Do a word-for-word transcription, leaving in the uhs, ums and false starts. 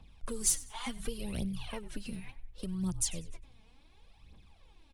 grows heavier and heavier, he muttered.